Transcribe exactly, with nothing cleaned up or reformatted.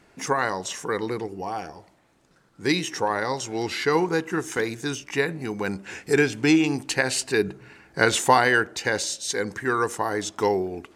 trials for a little while. These trials will show that your faith is genuine. It is being tested as fire tests and purifies gold.